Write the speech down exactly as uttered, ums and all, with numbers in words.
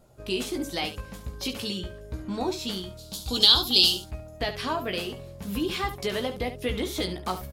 Locations like Chikli, Moshi, Punavle, Tathavade, we have developed a tradition of